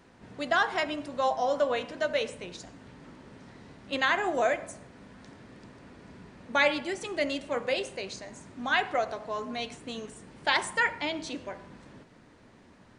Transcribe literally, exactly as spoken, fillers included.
without having to go all the way to the base station. In other words, by reducing the need for base stations, my protocol makes things faster and cheaper.